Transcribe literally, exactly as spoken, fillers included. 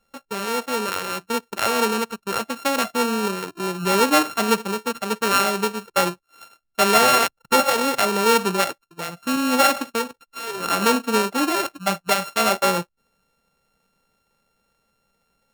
يعني مثلًا ما عجبتنيش في الأول إن أنا كنت موقفة الشغل عشان متجوزة قبل خلّفة ومخلّفة ومعايا baby صغير، فاللي هو هو دي الأولوية دلوقتي، يعني في وقت فراغ مامتي موجودة بس باشتغل آه.